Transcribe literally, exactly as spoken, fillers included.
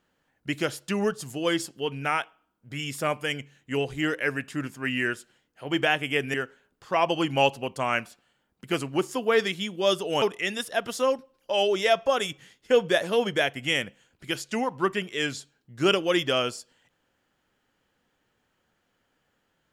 because Stewart's voice will not be something you'll hear every two to three years. He'll be back again there, probably multiple times, because with the way that he was on in this episode, oh yeah, buddy, he'll be, he'll be back again, because Stewart Brooking is good at what he does.